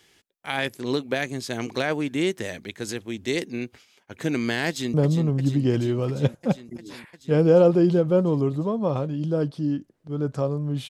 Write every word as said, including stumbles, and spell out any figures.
I have to look back and say, I'm glad we did that, because if we didn't, I couldn't imagine. Memnunum gibi geliyor bana. Yani herhalde yine ben olurdum ama hani illaki böyle tanınmış